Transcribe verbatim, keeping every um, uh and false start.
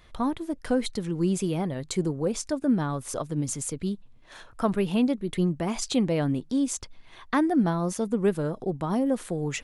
part of the coast of Louisiana to the west of the mouths of the Mississippi, comprehended between Bastion Bay on the east and the mouths of the river or Bayou Laforge